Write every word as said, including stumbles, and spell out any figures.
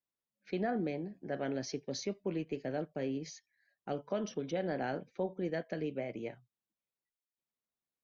Finalment, davant la situació política del país, el cònsol general fou cridat a Libèria.